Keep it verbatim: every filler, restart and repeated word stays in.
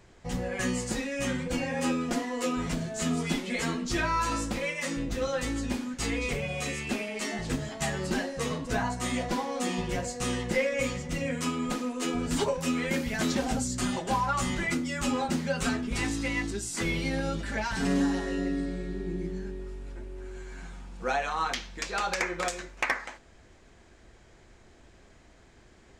To see you cry. Right on. Good job, everybody.